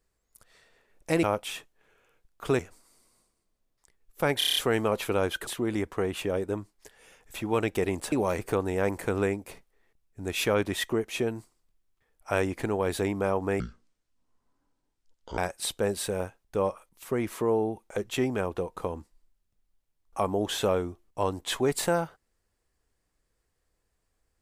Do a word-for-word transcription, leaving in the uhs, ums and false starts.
Any much click. Thanks very much for those. Really appreciate them. If you want to get into it on the Anchor link in the show description, uh, you can always email me at spencer dot freeforall at gmail dot com. I'm also on Twitter